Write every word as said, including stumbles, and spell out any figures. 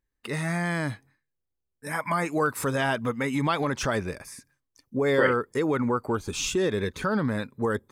eh, that might work for that, but may, you might want to try this. Where right. it wouldn't work worth a shit at a tournament where